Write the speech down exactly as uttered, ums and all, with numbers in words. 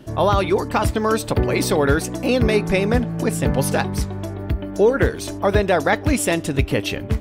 Allow your customers to place orders and make payment with simple steps. Orders are then directly sent to the kitchen,